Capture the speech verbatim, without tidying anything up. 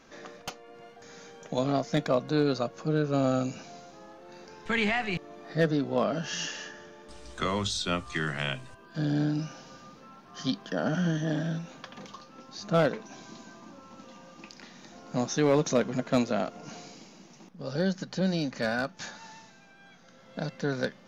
What I think I'll do is I'll put it on pretty heavy heavy wash. Go suck your head. And heat dry and start it. And we'll see what it looks like when it comes out. Well, here's the tuning cap after the